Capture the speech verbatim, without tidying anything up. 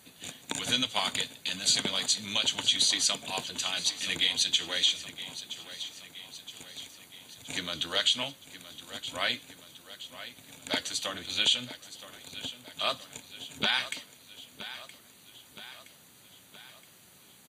within the pocket, and this simulates much what you see some oftentimes in a game situation. Give him a directional, right, back to starting position, up, back,